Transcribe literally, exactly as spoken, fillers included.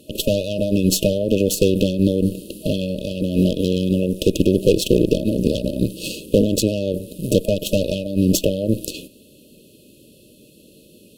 try add-on installed. It'll say download uh, add-on dot A A, and it'll take you to the Play Store to download the add-on. But once you have the Foxfire add-on installed,